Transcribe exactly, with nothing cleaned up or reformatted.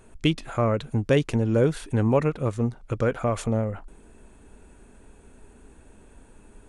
Beat it hard and bake in a loaf in a moderate oven about half an hour.